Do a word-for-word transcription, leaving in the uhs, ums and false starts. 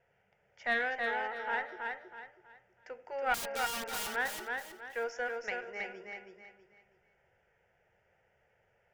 Sharon Han, Tunku Abdul Rahman, Joseph McNally.